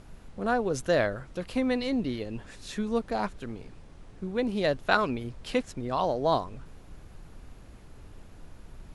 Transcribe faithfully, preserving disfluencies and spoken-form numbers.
When I was there, there came an Indian to look after me, who when he had found me, kicked me all along.